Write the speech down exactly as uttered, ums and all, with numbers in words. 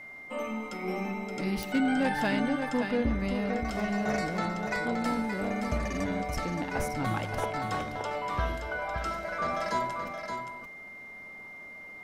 Ich finde keine Kugel mehr. Jetzt gehen wir erstmal weiter.